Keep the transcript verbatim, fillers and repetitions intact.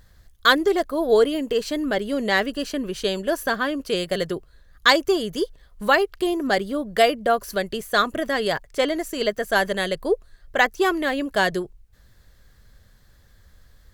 అందులకు ఓరియెంటేషన్ మరియు నావిగేషన్ విషయంలో సహాయం చేయగలదు, అయితే ఇది వైట్ కేన్ మరియు గైడ్ డాగ్స్ వంటి సాంప్రదాయ చలనశీలత సాధనాలకు ప్రత్యామ్నాయం కాదు.